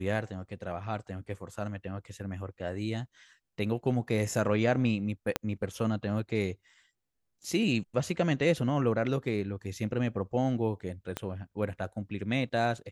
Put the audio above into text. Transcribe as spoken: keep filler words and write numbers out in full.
estudiar, tengo que trabajar, tengo que esforzarme, tengo que ser mejor cada día, tengo como que desarrollar mi, mi, pe- mi persona, tengo que, sí, básicamente eso, ¿no? Lograr lo que, lo que siempre me propongo, que entre eso, bueno, está cumplir metas,